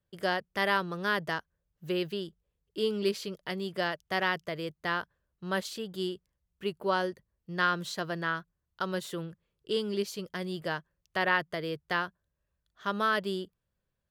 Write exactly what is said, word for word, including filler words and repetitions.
ꯒ ꯇꯔꯥꯃꯉꯥꯗ ꯕꯦꯕꯤ, ꯏꯪ ꯂꯤꯁꯤꯡ ꯑꯅꯤꯒ ꯇꯔꯥꯇꯔꯦꯠꯇ ꯃꯁꯤꯒꯤ ꯄ꯭ꯔꯤꯀ꯭ꯋꯜ ꯅꯥꯝ ꯁꯕꯥꯅꯥ ꯑꯃꯁꯨꯡ ꯏꯪ ꯂꯤꯁꯤꯡ ꯑꯅꯤꯒ ꯇꯔꯥꯇꯔꯦꯠꯇ ꯍꯃꯥꯔꯤ